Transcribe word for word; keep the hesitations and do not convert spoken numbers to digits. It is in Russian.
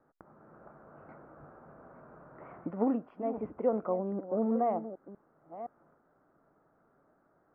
Двуличная сестренка умная.